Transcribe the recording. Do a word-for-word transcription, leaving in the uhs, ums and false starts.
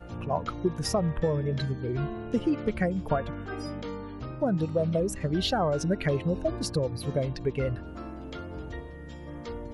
clock with the sun pouring into the room, the heat became quite oppressive. He wondered when those heavy showers and occasional thunderstorms were going to begin.